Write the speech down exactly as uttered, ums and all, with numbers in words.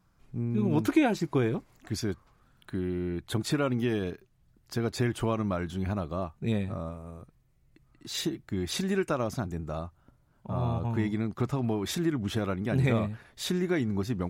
음, 이거 어떻게 하실 거예요? 글쎄, 그 정치라는 게 제가 제일 좋아하는 말 중에 하나가 예. 어, 시, 그 실리를 따라가서는 안 된다. 어, 그 얘기는 그렇다고 뭐 실리를 무시하라는 게 아니라 네. 실리가 있는 것이 명,